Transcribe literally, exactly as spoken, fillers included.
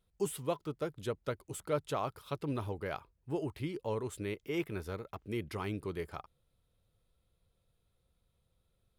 اس وقت تک جب تک اس کا چاک ختم نہ ہو گیا، وہ اٹھی اور اس نے ایک نظر اپنی ڈرائنگ کو دیکھا۔